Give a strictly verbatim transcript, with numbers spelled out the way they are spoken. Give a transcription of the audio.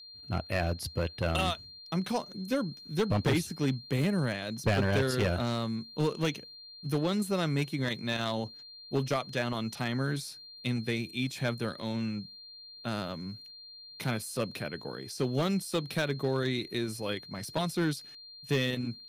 not ads, but um, uh, I'm calling they're they're bumpers? basically banner ads. Banner but ads, yeah. Um, well, like the ones that I'm making right now will drop down on timers, and they each have their own um kind of subcategory. So one subcategory is like my sponsors. Then